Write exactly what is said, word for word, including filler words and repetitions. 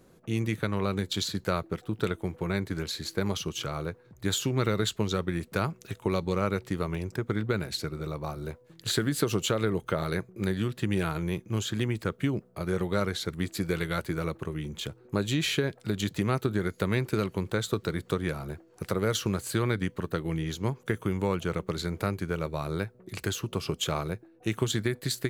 indicano la necessità per tutte le componenti del sistema sociale di assumere responsabilità e collaborare attivamente per il benessere della valle. Il servizio sociale locale negli ultimi anni non si limita più ad erogare servizi delegati dalla provincia, ma agisce legittimato direttamente dal contesto territoriale, attraverso un'azione di protagonismo che coinvolge rappresentanti della valle, il tessuto sociale e i cosiddetti stakeholder